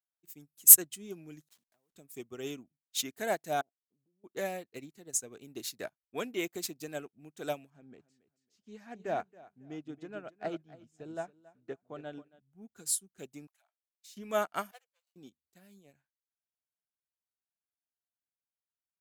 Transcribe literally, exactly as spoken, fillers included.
nufin kitsa juyin mulki a watan Fabrairu shekara ta dubu ɗaya da ɗari tara da saba'in da shida wanda ya kashe Janar Murtala Muhammad, ciki har da Major General I D Sallah da Colonel Buka Suka Dinka. Shi ma an harbe shi ne ta hanyar